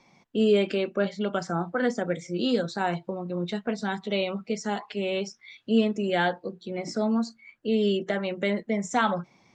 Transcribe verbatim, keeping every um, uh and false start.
y de que pues lo pasamos por desapercibido, ¿sabes? Como que muchas personas creemos que esa que es identidad o quiénes somos y también pe- pensamos